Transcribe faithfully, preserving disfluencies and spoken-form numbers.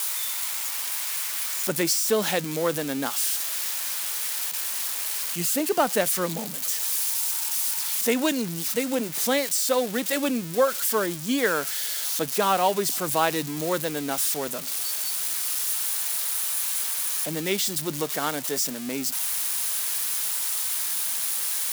but they still had more than enough. You think about that for a moment. They wouldn't, they wouldn't plant, sow, reap. They wouldn't work for a year, but God always provided more than enough for them. And the nations would look on at this and amaze.